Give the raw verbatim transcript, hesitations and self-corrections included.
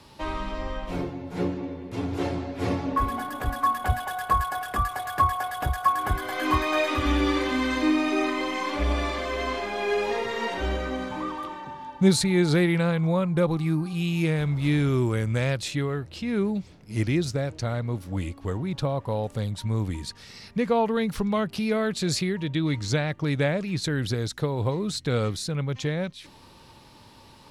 This is eighty-nine point one W E M U, and that's your cue. It is that time of week where we talk all things movies. Nick Aldering from Marquee Arts is here to do exactly that. He serves as co-host of Cinema Chat.